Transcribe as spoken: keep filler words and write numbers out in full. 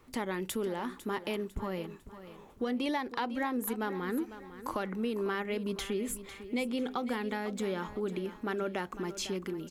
Tarantula ma en poem. Wandilan Abraham Zimmerman kod min mare Beatrice ne gin oganda Jo-Yahudi manodak machiegni.